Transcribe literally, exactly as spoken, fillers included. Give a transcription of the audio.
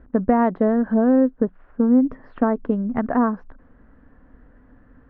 The badger heard the flint striking and asked,